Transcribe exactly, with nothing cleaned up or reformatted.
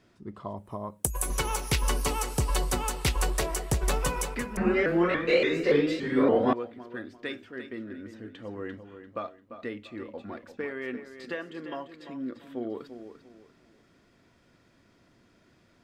to the car park. Good morning, day two of my work experience. Day three of being in this hotel room, but day two of my experience. Today I'm doing marketing for